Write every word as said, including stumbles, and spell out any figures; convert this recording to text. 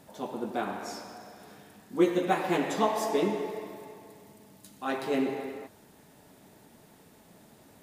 top of the bounce. With the backhand topspin, I can